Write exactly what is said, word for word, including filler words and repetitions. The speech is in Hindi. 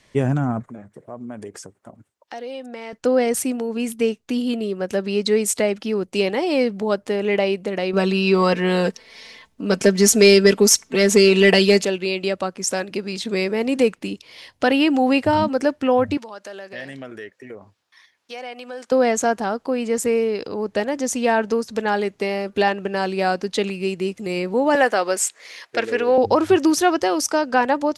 ये है ना आपने, तो अब मैं देख सकता हूँ। अरे मैं तो ऐसी मूवीज देखती ही नहीं, मतलब ये जो इस टाइप की होती है ना, ये बहुत लड़ाई धड़ाई वाली, और मतलब जिसमें मेरे को स- ऐसे लड़ाइयाँ चल रही हैं इंडिया पाकिस्तान के बीच में, मैं नहीं देखती। पर ये मूवी का मतलब प्लॉट ही बहुत अलग है। एनिमल देखती हो? यार एनिमल तो ऐसा था, कोई जैसे होता है ना, जैसे यार दोस्त बना लेते हैं, प्लान बना लिया तो चली गई देखने, वो वाला था बस। पर चलो फिर वो, और फिर दूसरा पता है उसका गाना बहुत